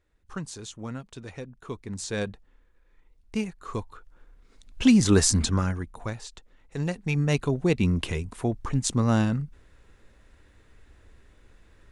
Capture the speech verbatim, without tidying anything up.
Princess went up to the head cook and said, "Dear cook, please listen to my request and let me make a wedding cake for Prince Milan."